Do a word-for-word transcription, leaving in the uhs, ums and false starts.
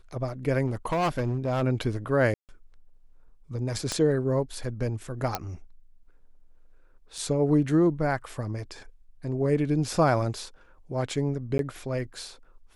about getting the coffin down into the grave. The necessary ropes had been forgotten. So we drew back from it and waited in silence, watching the big flakes